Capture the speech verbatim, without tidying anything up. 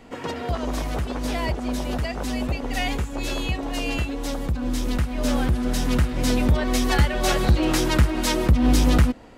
Замечательный, какой ты красивый. Идет. Почему ты хороший?